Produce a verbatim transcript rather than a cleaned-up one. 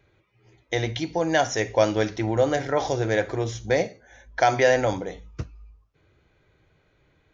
El equipo nace cuando el Tiburones Rojos de Veracruz B cambia de nombre.